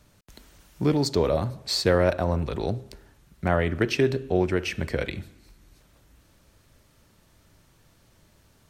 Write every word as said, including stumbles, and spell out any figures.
Little's daughter, Sarah Ellen Little, married Richard Aldrich McCurdy.